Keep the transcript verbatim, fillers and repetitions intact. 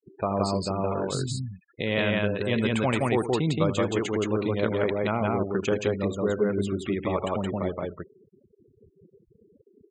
thousand dollars. And in the twenty fourteen budget, which we're looking at right now, we're projecting those revenues would be about twenty-five